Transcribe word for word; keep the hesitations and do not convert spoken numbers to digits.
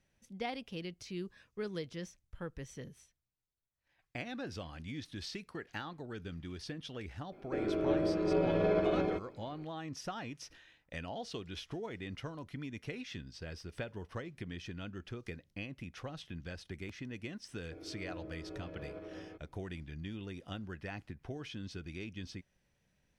dedicated to religious purposes. Amazon used a secret algorithm to essentially help raise prices on other online sites and also destroyed internal communications as the Federal Trade Commission undertook an antitrust investigation against the Seattle-based company. According to newly unredacted portions of the agency